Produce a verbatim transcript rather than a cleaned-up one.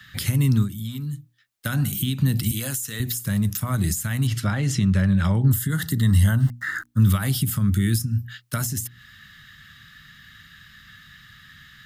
Kenne nur ihn, dann ebnet er selbst deine Pfade. Sei nicht weise in deinen Augen, fürchte den Herrn und weiche vom Bösen. Das ist